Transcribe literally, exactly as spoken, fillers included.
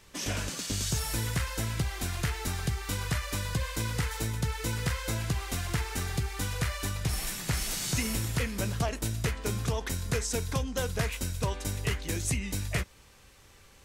Diep in mijn hart tikt een klok de seconde weg tot ik je zie.